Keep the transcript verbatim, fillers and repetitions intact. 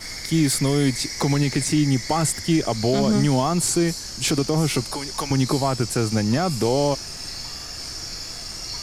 які існують комунікаційні пастки або uh-huh. нюанси щодо того, щоб комунікувати це знання до